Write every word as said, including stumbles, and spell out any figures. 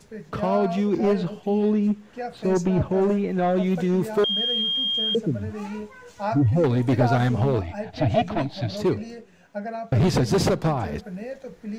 called you is holy, so be holy in all you do. Be holy because I am holy. So he quotes this too. He says this applies.